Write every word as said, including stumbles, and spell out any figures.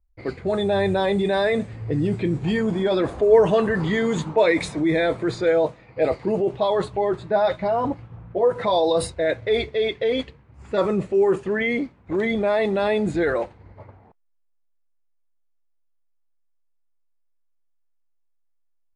for twenty-nine ninety-nine, and you can view the other four hundred used bikes that we have for sale at approval powersports dot com or call us at eight eight eight, seven four three, three nine nine zero.